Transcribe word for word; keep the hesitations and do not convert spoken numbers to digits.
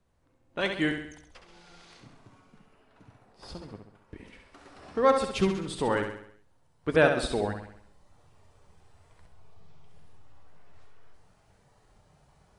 Thank you. Son of a bitch. Who writes a children's story without the story?